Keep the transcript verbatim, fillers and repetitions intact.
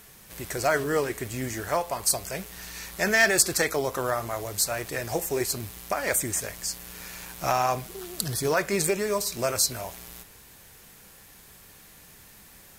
because I really could use your help on something, and that is to take a look around my website and hopefully some buy a few things. Um, and if you like these videos, let us know.